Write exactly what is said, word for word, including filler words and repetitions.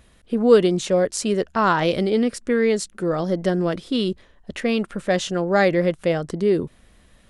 He would, in short, see that I, an inexperienced girl, had done what he, a trained professional writer, had failed to do.